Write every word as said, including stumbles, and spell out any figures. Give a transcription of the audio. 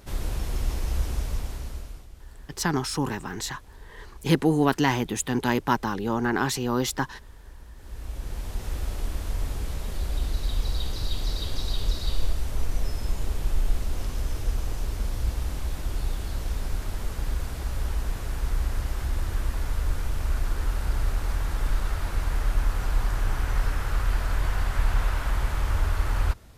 Sano surevansa. He puhuvat lähetystön tai pataljoonan asioista.